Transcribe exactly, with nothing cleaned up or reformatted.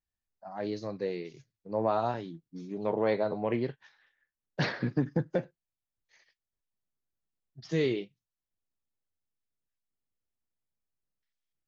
Ahí es donde uno va y, y uno ruega no morir. Sí,